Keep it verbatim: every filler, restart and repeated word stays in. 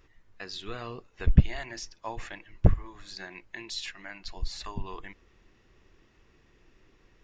As well, the pianist often improves an instrumental solo immediately.